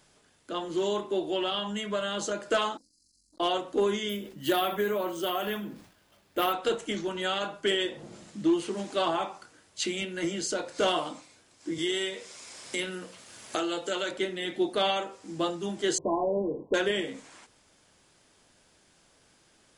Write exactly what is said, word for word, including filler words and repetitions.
कमजोर को गुलाम नहीं बना सकता, और कोई जाबिर और जालिम ताकत की बुनियाद पे दूसरों का हक छीन नहीं सकता। तो ये इन अल्लाह ताला के नेकुकार बंदों के साए तले